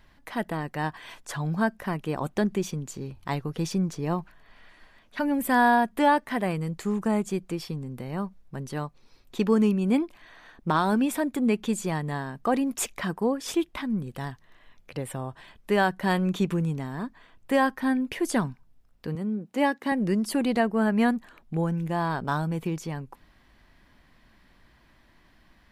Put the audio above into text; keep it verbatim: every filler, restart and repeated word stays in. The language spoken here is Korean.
하다가 정확하게 어떤 뜻인지 알고 계신지요? 형용사 뜨악하다에는 두 가지 뜻이 있는데요. 먼저 기본 의미는 마음이 선뜻 내키지 않아 꺼림칙하고 싫답니다. 그래서 뜨악한 기분이나 뜨악한 표정 또는 뜨악한 눈초리라고 하면 뭔가 마음에 들지 않고